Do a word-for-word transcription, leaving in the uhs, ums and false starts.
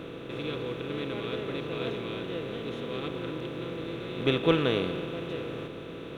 या होटल में नमाज पढ़ी पाँच बार तो सवाब हर दिन ना मिलेगा? बिल्कुल नहीं।